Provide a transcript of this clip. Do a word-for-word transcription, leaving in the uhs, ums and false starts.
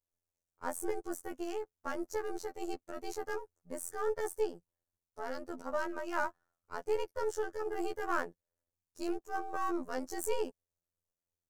अस्मिन् पुस्तके पञ्चविंशतिः प्रतिशतं डिस्कौण्ट् अस्ति, परन्तु भवान् मया अतिरिक्तं शुल्कं गृहीतवान्। किं त्वं मां वञ्चसि?